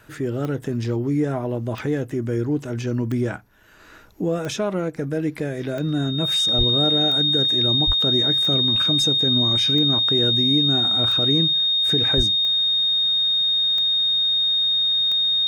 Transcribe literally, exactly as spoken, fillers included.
في غارة جوية على ضاحية بيروت الجنوبية. وأشار كذلك إلى أن نفس الغارة أدت إلى مقتل أكثر من خمسة وعشرين قياديين آخرين في الحزب.